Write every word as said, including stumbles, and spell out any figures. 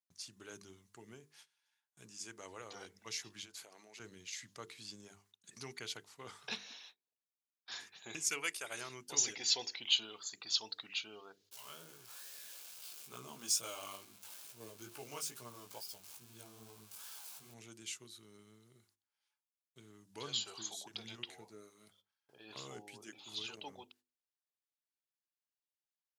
petit bled paumé. Elle disait, bah voilà, ouais, moi je suis obligée de faire à manger, mais je suis pas cuisinière. Et donc à chaque fois... Et c'est vrai qu'il n'y a rien autour. Bon, c'est et... question de culture, c'est question de culture. Ouais. ouais. Non, non, mais ça... Voilà. Mais pour moi, c'est quand même important. Il faut bien manger des choses euh, euh, bonnes. Bien sûr, il faut goûter mieux que de... Et, ah, faut... et puis découvrir... Surtout goûter.